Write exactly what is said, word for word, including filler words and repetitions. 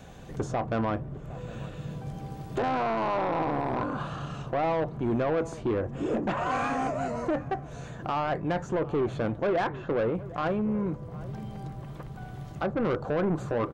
To stop M I. Ah, well, you know it's here. uh, next location. Wait, actually, I'm... I've been recording for